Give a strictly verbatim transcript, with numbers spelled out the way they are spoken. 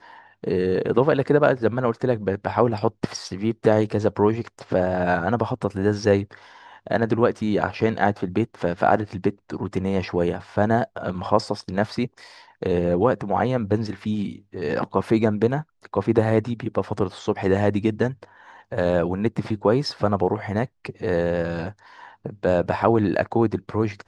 آه، اضافه الى كده بقى، زي ما انا قلت لك، ب- بحاول احط في السي في بتاعي كذا بروجكت. فانا بخطط لده ازاي؟ انا دلوقتي عشان قاعد في البيت، ف- فقعدة البيت روتينية شوية، فانا مخصص لنفسي آه، وقت معين بنزل فيه آه، كافيه جنبنا. الكافيه ده هادي، بيبقى فترة الصبح ده هادي جدا، آه، والنت فيه كويس. فانا بروح هناك، آه، ب- بحاول اكود البروجكت